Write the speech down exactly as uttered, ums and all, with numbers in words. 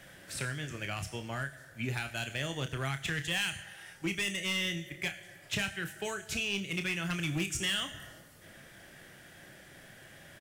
sermons on the Gospel of Mark. You have that available at the Rock Church app. We've been in chapter fourteen. Anybody know how many weeks now?